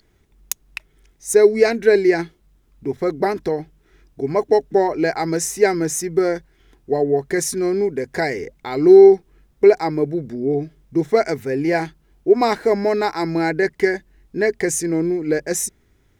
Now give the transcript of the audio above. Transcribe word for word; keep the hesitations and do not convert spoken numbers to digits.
Se wuiadrelia, ɖoƒe gbãtɔ, gomekpɔkpɔ le ame sia ame si be wòawɔ kesinɔnu ɖekae alo kple ame bubuwo. Ɖoƒe evelia, womaxe mɔ na ame aɖeke ne kesinɔnu le esi.